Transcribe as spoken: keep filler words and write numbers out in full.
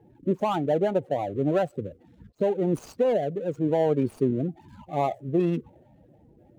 defined, identified, and the rest of it. So instead, as we've already seen, uh, the